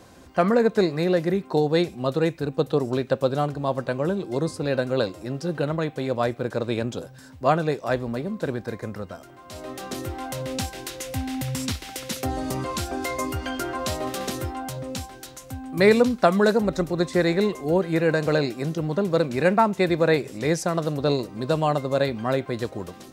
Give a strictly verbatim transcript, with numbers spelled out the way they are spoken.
தமிழகத்தில் நீலகிரி, கோவை, மதுரை, திருப்பத்தூர் உள்ளிட்ட பதினான்கு மாவட்டங்களில் ஒரு சில இடங்களில் இன்று கனமழை பெய்ய வாய்ப்பிருக்கிறது என்று வானிலை ஆய்வு மையம் தெரிவித்திருக்கின்றது. மேலும் தமிழகம் மற்றும் புதுச்சேரியில் ஓர் இரு இடங்களில் இன்று முதல் வரும் இரண்டாம் தேதி வரை லேசானது முதல் மிதமானது வரை மழை பெய்யக்கூடும்.